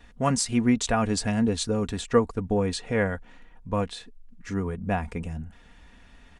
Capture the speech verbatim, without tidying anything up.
Once he reached out his hand as though to stroke the boy's hair, but drew it back again.